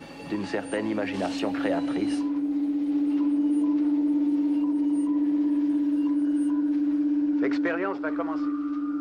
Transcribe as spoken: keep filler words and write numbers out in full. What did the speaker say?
d'une certaine imagination créatrice. L'expérience va commencer.